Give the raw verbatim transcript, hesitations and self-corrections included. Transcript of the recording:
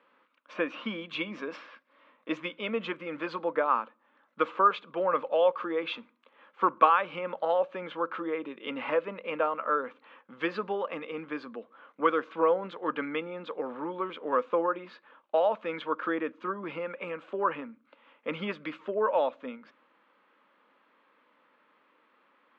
It says, He, Jesus, is the image of the invisible God, the firstborn of all creation. For by Him all things were created, in heaven and on earth, visible and invisible, whether thrones or dominions or rulers or authorities. All things were created through Him and for Him. And He is before all things,